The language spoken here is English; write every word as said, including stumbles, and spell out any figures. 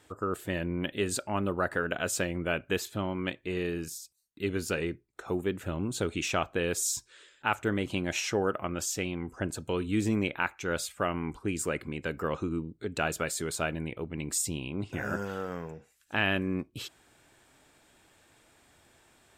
Parker Finn is on the record as saying that this film is, it was a COVID film. So he shot this after making a short on the same principle, using the actress from Please Like Me, the girl who dies by suicide in the opening scene here. Oh. And he,